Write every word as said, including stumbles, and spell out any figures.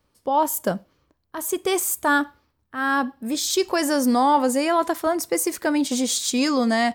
disposta a se testar, a vestir coisas novas. E aí ela tá falando especificamente de estilo, né?